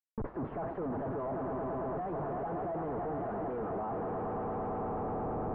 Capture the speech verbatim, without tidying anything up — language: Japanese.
企画書の社長だいひゃくさんかいめの今回のテーマは